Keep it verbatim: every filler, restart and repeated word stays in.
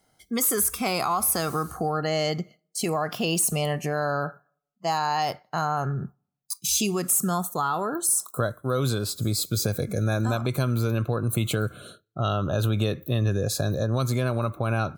Missus K also reported to our case manager that um, she would smell flowers. Correct. Roses, to be specific. And then oh. that becomes an important feature um, as we get into this. And, and once again, I want to point out